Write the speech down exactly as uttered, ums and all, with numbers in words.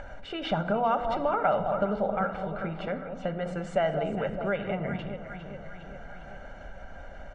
She shall go off tomorrow, the little artful creature, said Missus Sedley with great energy.